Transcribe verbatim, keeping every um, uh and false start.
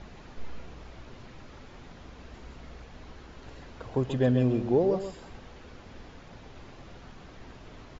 Какой у тебя милый голос.